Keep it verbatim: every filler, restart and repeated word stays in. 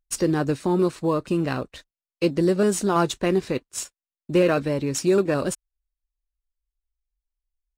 just another form of working out. It delivers large benefits. There are various yoga